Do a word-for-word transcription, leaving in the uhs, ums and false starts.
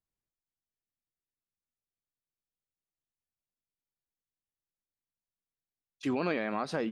Sí, bueno, y además hay